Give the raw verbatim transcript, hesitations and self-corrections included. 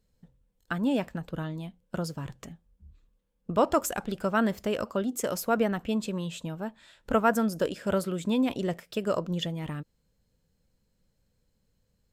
a nie jak naturalnie rozwarty. Botoks aplikowany w tej okolicy osłabia napięcie mięśniowe, prowadząc do ich rozluźnienia i lekkiego obniżenia ramion.